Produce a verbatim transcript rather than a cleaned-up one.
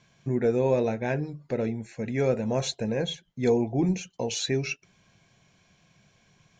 Un orador elegant però inferior a Demòstenes i a alguns els seus.